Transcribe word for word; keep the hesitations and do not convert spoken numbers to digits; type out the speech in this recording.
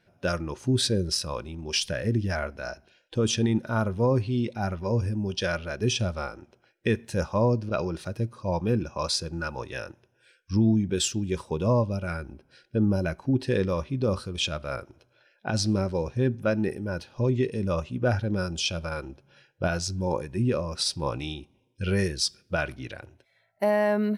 در نفوس انسانی مشتعل گردد تا چنین ارواحی ارواح مجرده شوند، اتحاد و الفت کامل حاصل نمایند، روی به سوی خدا آورند، به ملکوت الهی داخل شوند، از مواهب و نعمتهای الهی بهره مند شوند و از مائده آسمانی رزق برگیرند.